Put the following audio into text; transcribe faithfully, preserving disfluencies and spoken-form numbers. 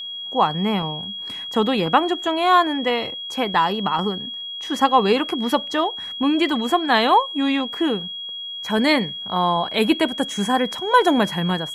왔네요. 저도 예방접종해야 하는데 제 나이 마흔. 주사가 왜 이렇게 무섭죠? 뭉디도 무섭나요? 유유크. 저는 어, 아기 때부터 주사를 정말 정말 잘 맞았어요.